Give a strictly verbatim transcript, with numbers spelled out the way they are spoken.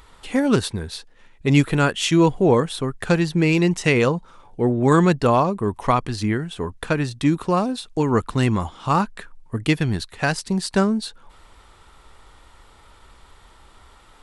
carelessness, and you cannot shoe a horse, or cut his mane and tail, or worm a dog, or crop his ears, or cut his dew claws, or reclaim a hawk, or give him his casting stones,